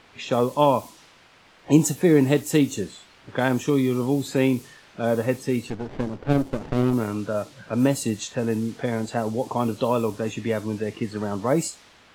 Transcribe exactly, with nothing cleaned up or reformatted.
show are interfering head teachers. Okay, I'm sure you'll have all seen uh, the head teacher that sent a pamphlet home and uh, a message telling parents how what kind of dialogue they should be having with their kids around race.